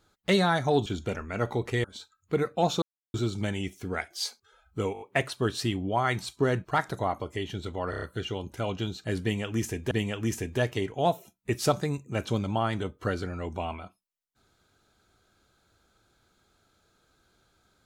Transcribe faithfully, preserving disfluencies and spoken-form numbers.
A I holds better medical care, but it also poses many threats. Though experts see widespread practical applications of artificial intelligence as being at least a, de- being at least a decade off, it's something that's on the mind of President Obama.